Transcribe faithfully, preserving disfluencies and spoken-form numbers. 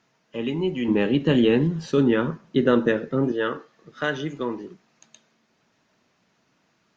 Elle est née d'une mère italienne, Sonia, et d'un père indien, Rajiv Gandhi.